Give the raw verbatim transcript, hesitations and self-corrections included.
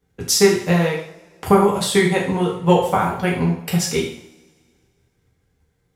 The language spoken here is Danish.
til at prøve at søge hen mod, hvor forandringen kan ske.